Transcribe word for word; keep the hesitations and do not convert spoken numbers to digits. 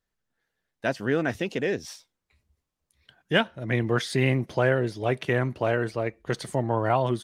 that's real. And I think it is. Yeah. I mean, we're seeing players like him, players like Christopher Morel, who's